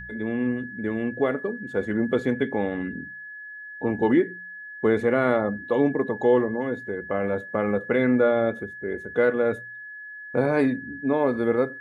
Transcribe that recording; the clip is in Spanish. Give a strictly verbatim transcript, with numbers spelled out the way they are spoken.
de un, de un cuarto, o sea, si había un paciente con, con COVID, pues era todo un protocolo, ¿no? Este, para las, para las prendas, este, sacarlas. Ay, no, de verdad,